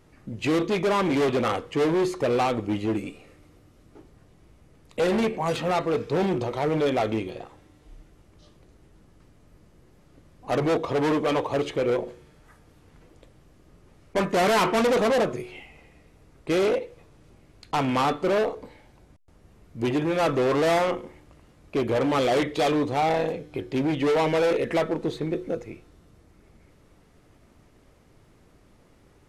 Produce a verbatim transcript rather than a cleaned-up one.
જ્યોતિગ્રામ યોજના ચોવીસ કલાક વીજળી એની પાછળ આપણે ધૂમ ધકાવીને લાગી ગયા. અરબો ખરબો રૂપિયાનો ખર્ચ કર્યો. પણ ત્યારે આપણને તો ખબર હતી કે આ માત્ર વીજળીના દોરડા કે ઘરમાં લાઇટ ચાલુ થાય કે ટીવી જોવા મળે એટલા પૂરતું સીમિત નથી.